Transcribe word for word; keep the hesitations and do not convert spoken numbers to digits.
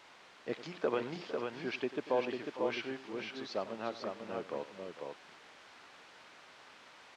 Er gilt aber nicht für städtebauliche Vorschriften im Zusammenhang mit Neubauten.